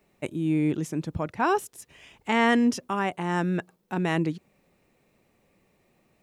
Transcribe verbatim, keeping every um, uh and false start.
you listen to podcasts. And I am Amanda